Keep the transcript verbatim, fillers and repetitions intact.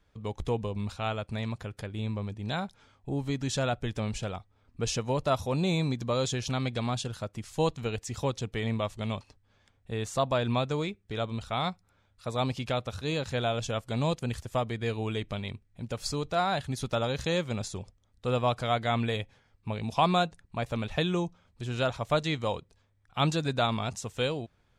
באוקטובר במחאה על התנאים הכלכליים במדינה, הוא הביא דרישה להפיל את הממשלה. בשבועות האחרונים מתברר שישנה מגמה של חטיפות ורציחות של פעילים בהפגנות. סבא אל-מדאווי, פעילה במחאה, חזרה מכיכר תחריר, החלה עלה של הפגנות ונחטפה בידי רעולי פנים. הם תפסו אותה, הכניסו אותה לרכב ונסו. אותו דבר קרה גם למרי מוחמד, מייתם אל-חלו ושוג'אל חפאג'י ועוד. אמג'ד לדעמת, סופר,